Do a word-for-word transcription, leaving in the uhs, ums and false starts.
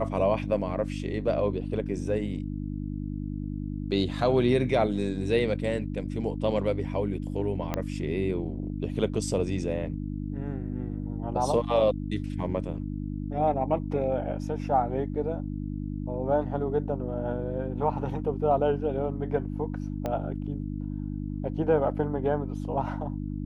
على واحدة ما اعرفش ايه بقى، وبيحكي لك ازاي بيحاول يرجع ل- زي ما كان كان في مؤتمر بقى بيحاول يدخله ما اعرفش ايه، وبيحكي لك قصة لذيذة يعني. امم انا بس عملت هو لطيف عامة. يعني انا عملت سيرش عليه كده. هو باين حلو جدا، والواحدة اللي انت بتقول عليها دي اللي هو ميجان فوكس، فاكيد اكيد هيبقى فيلم جامد الصراحة.